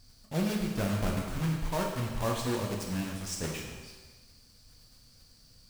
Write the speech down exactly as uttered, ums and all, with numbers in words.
only be done by becoming part and parcel of its manifestations.